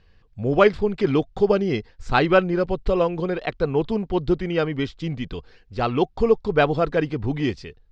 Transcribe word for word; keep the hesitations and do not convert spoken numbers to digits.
Mobile ফোনকে লক্ষ্য বানিয়ে cyber নিরাপত্তা লঙ্ঘনের একটা নতুন পদ্ধতি নিয়ে আমি বেশ চিন্তিত, যা লক্ষ লক্ষ ব্যবহারকারীকে ভুগিয়েছে।